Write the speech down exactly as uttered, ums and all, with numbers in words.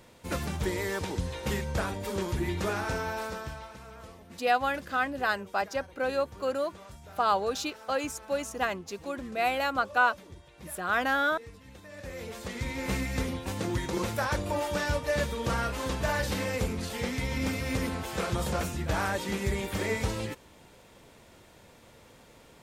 जेवण खाण रांदपाचे प्रयोग करूंक फावोशी ऐसपैस रांदची कूड मेळ्ळ्या म्हाका, जाणा?